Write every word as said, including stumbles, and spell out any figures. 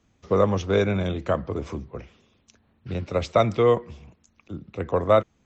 podamos ver en el campo de fútbol. Mientras tanto, recordar